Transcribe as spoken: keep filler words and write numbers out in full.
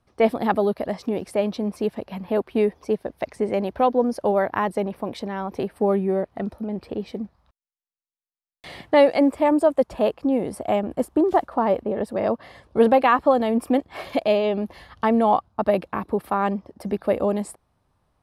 definitely have a look at this new extension, see if it can help you, see if it fixes any problems or adds any functionality for your implementation. Now, in terms of the tech news, um, it's been a bit quiet there as well. There was a big Apple announcement. um, I'm not a big Apple fan, to be quite honest.